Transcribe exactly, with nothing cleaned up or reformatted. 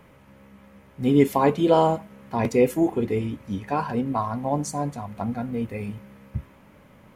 你哋快啲啦!大姐夫佢哋而家喺馬鞍山站等緊你哋